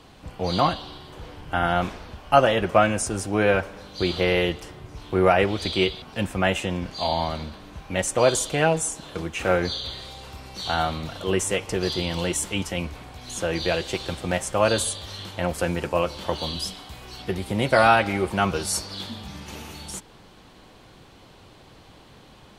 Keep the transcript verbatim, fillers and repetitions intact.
or night. Um, other added bonuses were we had we were able to get information on mastitis cows. It would show um, less activity and less eating, so you'd be able to check them for mastitis and also metabolic problems. But you can never argue with numbers.